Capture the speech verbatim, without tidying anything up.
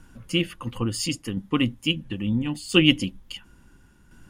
actif contre le système politique de l'Union soviétique.